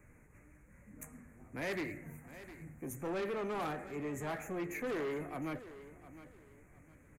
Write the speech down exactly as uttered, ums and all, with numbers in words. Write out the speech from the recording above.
Maybe. Because believe it or not, it is actually true. I'm not